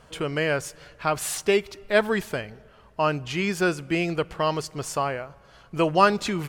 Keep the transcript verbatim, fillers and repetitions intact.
to Emmaus have staked everything on Jesus being the promised Messiah, the one to